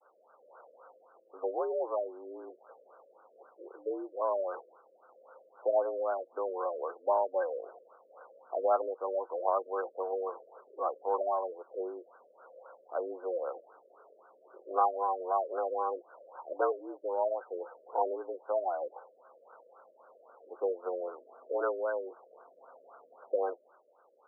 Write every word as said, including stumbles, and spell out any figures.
The wings I use, these are sliding around fill rollers, ball bearings. I got them at the local hardware store, like four dollars a piece. I use a nylon, light nylon. I don't use the washer on either side, because uh, when it weighs, stands